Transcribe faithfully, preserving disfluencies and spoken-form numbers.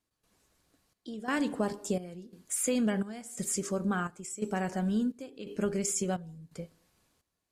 I vari quartieri sembrano essersi formati separatamente e progressivamente.